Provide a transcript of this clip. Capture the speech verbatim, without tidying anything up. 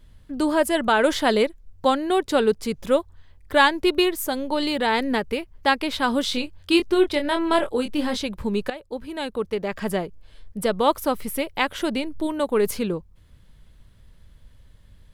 দুহাজার বারো সালের কন্নড় চলচ্চিত্র ক্রান্তিবীর সঙ্গোল্লি রায়ন্নাতে তাঁকে সাহসী কিত্তুর চেনাম্মার ঐতিহাসিক ভূমিকায় অভিনয় করতে দেখা যায়, যা বক্স অফিসে একশো দিন পূর্ণ করেছিল।